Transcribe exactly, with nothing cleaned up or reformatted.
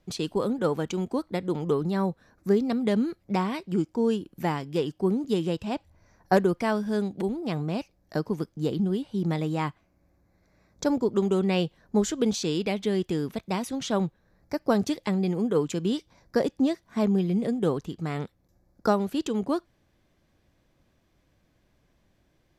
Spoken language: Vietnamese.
sĩ của Ấn Độ và Trung Quốc đã đụng độ nhau với nắm đấm, đá, dùi cui và gậy quấn dây gai thép ở độ cao hơn bốn nghìn mét ở khu vực dãy núi Himalaya. Trong cuộc đụng độ này, một số binh sĩ đã rơi từ vách đá xuống sông. Các quan chức an ninh Ấn Độ cho biết có ít nhất hai mươi lính Ấn Độ thiệt mạng. Còn phía Trung Quốc,